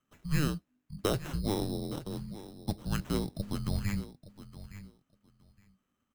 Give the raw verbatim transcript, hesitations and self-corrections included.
Yeah, that's well, uh, operator, operator, operator.